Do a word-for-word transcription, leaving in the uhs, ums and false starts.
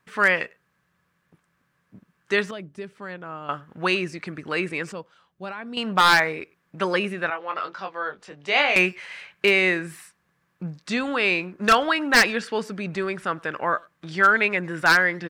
different, there's like different uh, ways you can be lazy. And so what I mean by the lazy that I want to uncover today is doing, knowing that you're supposed to be doing something or yearning and desiring to